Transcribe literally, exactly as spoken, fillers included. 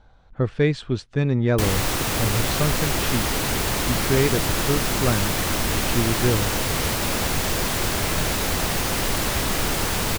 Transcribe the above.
Her face was thin and yellow, and her sunken cheeks betrayed at the first glance that she was ill.